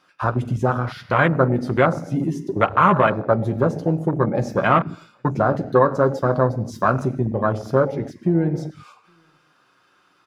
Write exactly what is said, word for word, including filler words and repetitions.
habe ich die Sarah Stein bei mir zu Gast. Sie ist oder arbeitet beim Südwestrundfunk, beim S W R und leitet dort seit zweitausendzwanzig den Bereich Search Experience.